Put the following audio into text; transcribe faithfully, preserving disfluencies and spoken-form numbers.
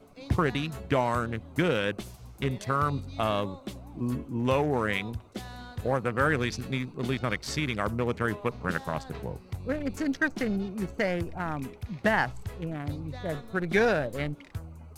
pretty darn good in terms of l- lowering, or at the very least, at least not exceeding our military footprint across the globe. Well, it's interesting you say um, best, and you said pretty good. And